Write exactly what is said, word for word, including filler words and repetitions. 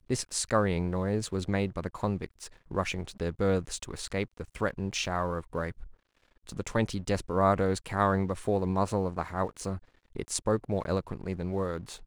This scurrying noise was made by the convicts rushing to their berths to escape the threatened shower of grape. To the twenty desperadoes cowering before the muzzle of the howitzer, it spoke more eloquently than words.